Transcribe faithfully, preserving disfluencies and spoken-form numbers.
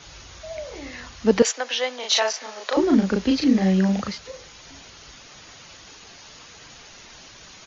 Водоснабжение частного дома, накопительная емкость.